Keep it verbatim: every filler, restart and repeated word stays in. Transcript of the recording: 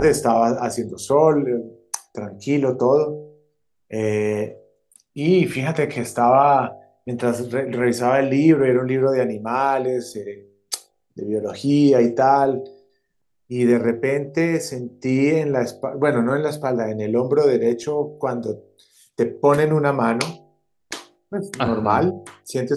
estaba haciendo sol, eh, tranquilo todo. Eh, y fíjate que estaba, mientras re- revisaba el libro, era un libro de animales, eh, de biología y tal, y de repente sentí en la espalda, bueno, no en la espalda, en el hombro derecho, cuando te ponen una mano, pues, Ajá. normal, sientes